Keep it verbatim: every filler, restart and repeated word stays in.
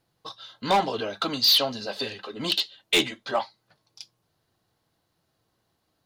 membre de la commission des affaires économiques et du plan.